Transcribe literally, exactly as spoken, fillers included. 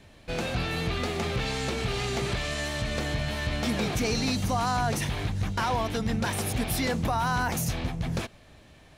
Give me daily vlogs, I want them in my subscription box.